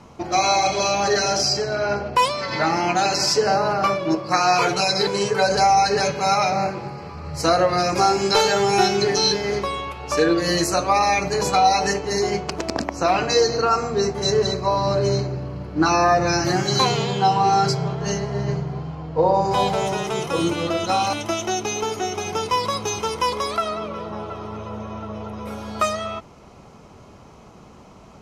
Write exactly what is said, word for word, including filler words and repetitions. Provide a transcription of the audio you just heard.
प्राणस्य मुखार्धग्निरजायता सर्वमंगलमांगल्ये सर्वे सर्वार्थ साधिके शरण्ये त्र्यंबके गौरी नारायणी नमस्ते। ओम दुर्गा